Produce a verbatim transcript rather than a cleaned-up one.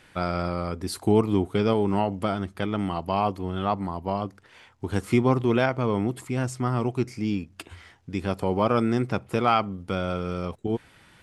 على ديسكورد وكده، ونقعد بقى نتكلم مع بعض ونلعب مع بعض. وكانت في برضو لعبة بموت فيها اسمها روكيت ليج. دي كانت عبارة ان انت بتلعب آه، كورة